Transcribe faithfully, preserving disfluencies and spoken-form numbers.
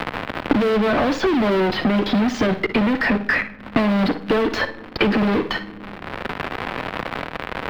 They were also known to make use of Inukuk and built Igloo.